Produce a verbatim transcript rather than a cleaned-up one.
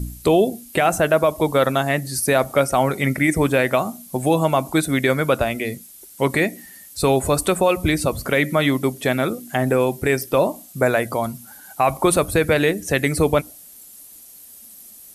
तो क्या सेटअप आपको करना है जिससे आपका साउंड इंक्रीज़ हो जाएगा, वो हम आपको इस वीडियो में बताएंगे। Okay, so first of all please subscribe my YouTube channel and press the bell icon. आपको सबसे पहले सेटिंग्स ओपन